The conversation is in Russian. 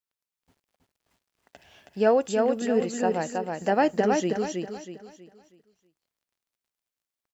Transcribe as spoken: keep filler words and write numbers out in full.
Я очень я люблю рисовать. рисовать. Давай, давай дружить. дружить.